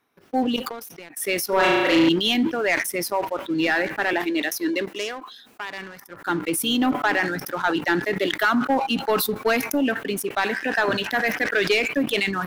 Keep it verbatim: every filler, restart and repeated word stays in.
públicos, de acceso a emprendimiento, de acceso a oportunidades para la generación de empleo, para nuestros campesinos, para nuestros habitantes del campo y, por supuesto, los principales protagonistas de este proyecto y quienes nos